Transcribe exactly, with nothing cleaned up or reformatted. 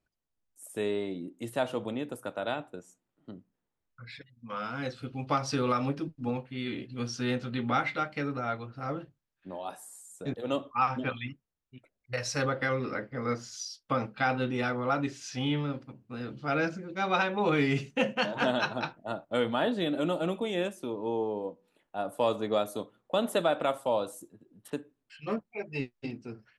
Sei. E você achou bonitas as cataratas? Hum. Achei demais. Fui para um passeio lá muito bom que você entra debaixo da queda d'água, sabe? Nossa, eu não, Arca não- ali, recebe aquela- aquelas pancadas de água lá de cima. Parece que o cara vai morrer. Eu imagino. Eu não, eu não conheço o a Foz do Iguaçu. Quando você vai para Foz, você, Não acredito.